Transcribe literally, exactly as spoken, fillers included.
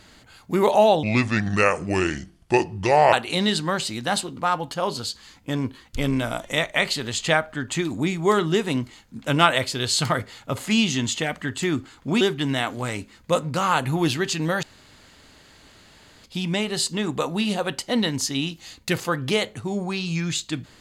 We were all living that way. But God, in his mercy, that's what the Bible tells us in, in uh, Exodus chapter two. We were living, uh, not Exodus, sorry, Ephesians chapter two. We lived in that way. But God, who is rich in mercy, he made us new. But we have a tendency to forget who we used to be.